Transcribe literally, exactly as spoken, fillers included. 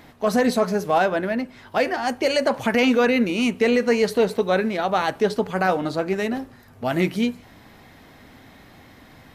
कसरी सक्सेस भयो भने भने हैन त्यसले त फट्याइ गर्यो नि, त्यसले त यस्तो यस्तो गर्यो नि, अब त्यस्तो फटा हुन सकिँदैन भने कि